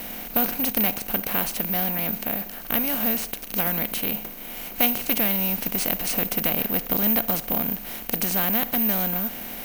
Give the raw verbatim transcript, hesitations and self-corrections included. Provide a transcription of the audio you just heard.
Welcome to the next podcast of Millinery Info. I'm your host, Lauren Ritchie. Thank you for joining me for this episode today with Belinda Osborne, the designer and milliner